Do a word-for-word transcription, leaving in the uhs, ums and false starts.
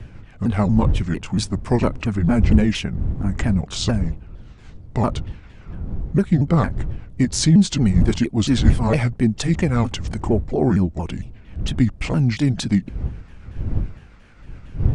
and how much of it was the product of imagination, I cannot say. But, looking back, it seems to me that it was as if I had been taken out of the corporeal body, to be plunged into the